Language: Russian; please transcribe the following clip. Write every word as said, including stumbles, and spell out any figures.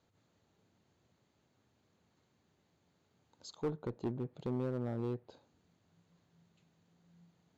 сколько тебе примерно лет